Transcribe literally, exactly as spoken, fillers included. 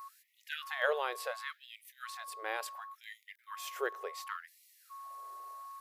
Delta Airlines says it will enforce its mask requirement more strictly starting